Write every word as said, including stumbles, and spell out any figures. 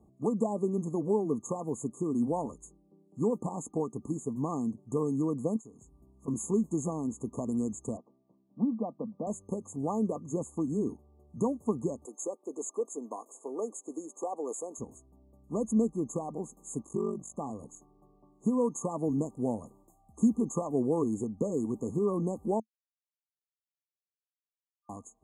We're diving into the world of travel security wallets, your passport to peace of mind during your adventures. From sleek designs to cutting-edge tech, we've got the best picks lined up just for you. Don't forget to check the description box for links to these travel essentials. Let's make your travels secure and stylish. Hero Travel Neck Wallet. Keep your travel worries at bay with the Hero Neck Wallet.